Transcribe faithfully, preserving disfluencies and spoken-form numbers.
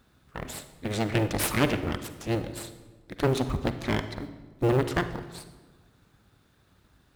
Perhaps using him decided not to do this becomes a public character in the metropolis.